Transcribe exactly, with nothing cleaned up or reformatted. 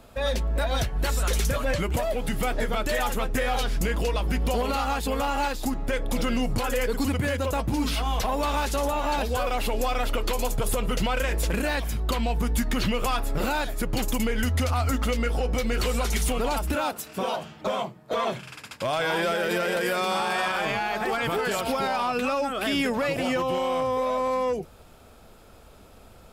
Le patron du vingt et vingt et un, vingt et un, négro la victoire on l'arrache, on l'arrache. Coup de tête, coup de genou, balai, coup de pied dans ta bouche. En warrache, en warrache, en warrache, en warrache. Quand commence personne veut que je m'arrête. Rête. Comment veux-tu que je me rate? Rate. C'est pour tous mes Luc, A U, mes robes, mes renards qui sont dans la strate. Aïe aïe aïe aïe aïe aïe aïe. twenty-first Square, Low Key Radio.